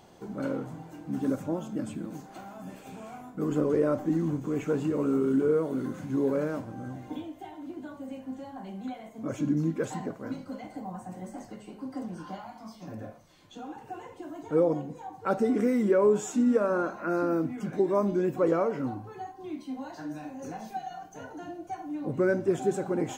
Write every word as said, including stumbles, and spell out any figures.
Euh, Musée de la France, bien sûr. Là, vous aurez un pays où vous pourrez choisir l'heure, le, le fuseau horaire. L'interview dans tes écouteurs avec Bilal Hassani. Ah, c'est du musique classique après. Mieux connaître et on va s'intéresser à ce que tu écoutes comme musique. Alors attention. Je remarque quand même que regarde. Alors, intégré, il y a aussi un, un petit programme de nettoyage. Un peu la tenue, tu vois. Je suis à la hauteur de l'interview. On peut même tester sa connexion.